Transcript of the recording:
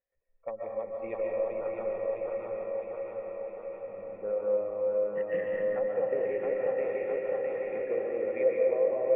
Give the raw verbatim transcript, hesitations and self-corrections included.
counting one zero, the after this, you go to real flow.